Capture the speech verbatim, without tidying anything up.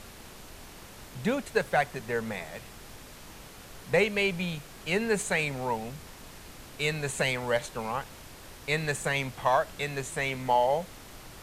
due to the fact that they're mad, they may be in the same room, in the same restaurant, in the same park, in the same mall,